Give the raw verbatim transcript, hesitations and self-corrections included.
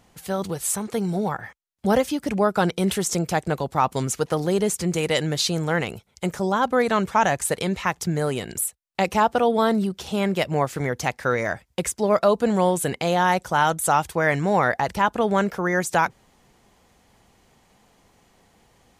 filled with something more? What if you could work on interesting technical problems with the latest in data and machine learning and collaborate on products that impact millions? At Capital One, you can get more from your tech career. Explore open roles in A I, cloud, software, and more at Capital One Careers dot com.